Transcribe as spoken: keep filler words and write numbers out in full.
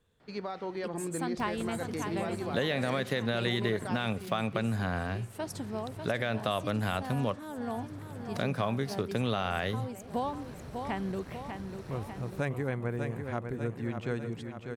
की बात होगी अब हम दिल्ली स्टेट में करके की बात कीและยังทำให้เทพนารีได้นั่งฟังปัญหาและการตอบปัญหาทั้งหมดทั้งของภิกษุทั้งหลาย Well, thank you. I'm very happy that you enjoyed your